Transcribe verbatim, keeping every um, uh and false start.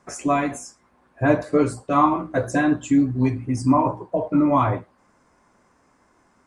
slides headfirst down a tan tube with his mouth open wide.